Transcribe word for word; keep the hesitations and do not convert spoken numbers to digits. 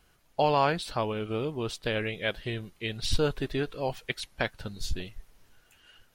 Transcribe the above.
All eyes, however, were staring at him in certitude of expectancy.